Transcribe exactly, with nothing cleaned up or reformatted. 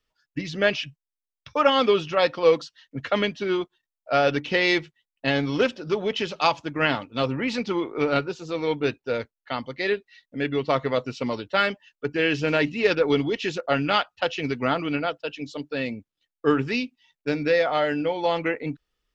These men should put on those dry cloaks and come into uh, the cave and lift the witches off the ground. Now, the reason to, uh, this is a little bit uh, complicated, and maybe we'll talk about this some other time, but there's an idea that when witches are not touching the ground, when they're not touching something earthy, then they are no longer in